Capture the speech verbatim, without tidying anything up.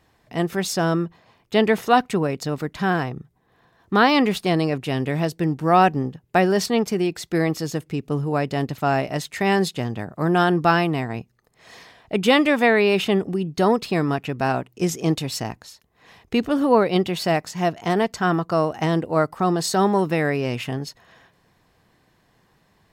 and for some, gender fluctuates over time. My understanding of gender has been broadened by listening to the experiences of people who identify as transgender or non-binary. A gender variation we don't hear much about is intersex. People who are intersex have anatomical and or chromosomal variations